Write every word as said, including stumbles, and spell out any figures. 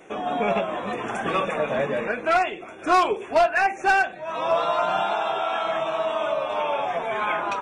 And three, two, one, action!